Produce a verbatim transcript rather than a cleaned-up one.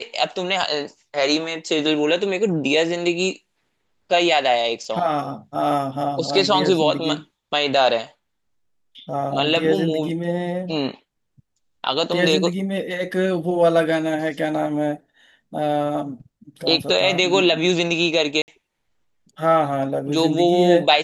अब तुमने हैरी में सेजल बोला तो मेरे को डियर जिंदगी का याद आया एक सॉन्ग। हाँ हाँ हाँ उसके हाँ, सॉन्ग्स डियर भी बहुत जिंदगी। म- मजेदार है। हाँ मतलब डियर वो मूव जिंदगी में। हम्म अगर तुम डियर देखो, जिंदगी में एक वो वाला गाना है, क्या नाम है, आ, कौन एक सा तो है था। देखो लव यू जिंदगी करके, हाँ हाँ, लव यू जो वो जिंदगी है।